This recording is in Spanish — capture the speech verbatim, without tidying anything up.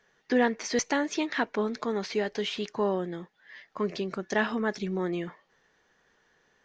Durante su estancia en Japón conoció a Toshiko Ono, con quien contrajo matrimonio.